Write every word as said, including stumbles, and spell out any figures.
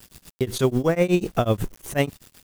it's a way of thank